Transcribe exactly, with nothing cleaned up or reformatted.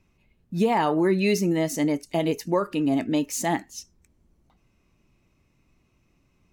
yeah, we're using this and it's and it's working and it makes sense.